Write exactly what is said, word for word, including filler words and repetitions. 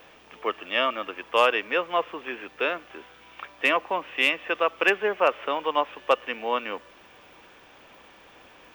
de Porto União, União da Vitória, e mesmo nossos visitantes, tenham consciência da preservação do nosso patrimônio